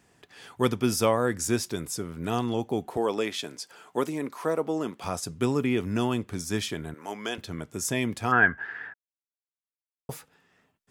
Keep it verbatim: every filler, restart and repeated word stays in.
or the bizarre existence of non-local correlations, or the incredible impossibility of knowing position and momentum at the same time.